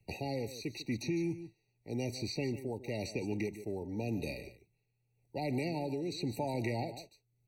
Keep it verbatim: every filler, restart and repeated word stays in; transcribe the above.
a high of sixty-two, and that's the same forecast that we'll get for Monday. Right now, there is some fog out